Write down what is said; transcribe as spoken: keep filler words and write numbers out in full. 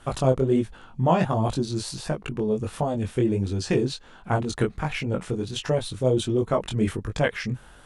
but I believe my heart is as susceptible of the finer feelings as his, and as compassionate for the distress of those who look up to me for protection.